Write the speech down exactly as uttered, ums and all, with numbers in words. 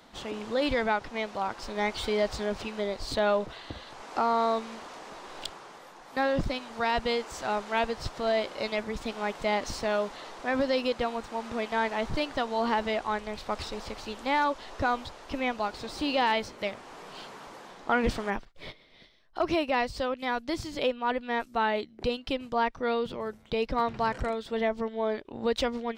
show you later about command blocks, and actually that's in a few minutes. So, um, another thing, rabbits, um, rabbit's foot, and everything like that. So, whenever they get done with one point nine, I think that we'll have it on Xbox three sixty. Now comes command blocks. So, see you guys there on a different map. Okay, guys, so now this is a modded map by Dakin Black Rose or Dakin Black Rose, whatever one, whichever one